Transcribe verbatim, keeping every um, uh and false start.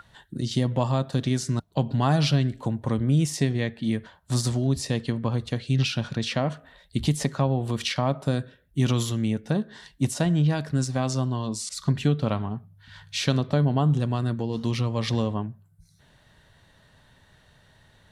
Є багато різних обмежень, компромісів, як і в звуці, як і в багатьох інших речах, які цікаво вивчати і розуміти. І це ніяк не зв'язано з комп'ютерами, що на той момент для мене було дуже важливим.